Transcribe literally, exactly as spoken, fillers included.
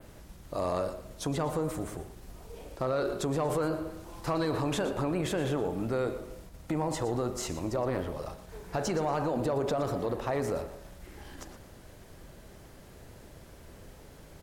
呃，钟孝芬夫妇，他的钟孝芬，他那个彭胜彭立胜是我们的乒乓球的启蒙教练说的，还记得吗？他跟我们教会粘了很多的拍子。